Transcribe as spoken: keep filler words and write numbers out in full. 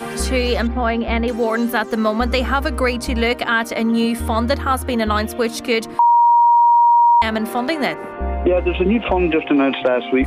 to employing any wardens at the moment. They have agreed to look at a new fund that has been announced which could um, in funding this. Yeah, there's a new fund just announced last week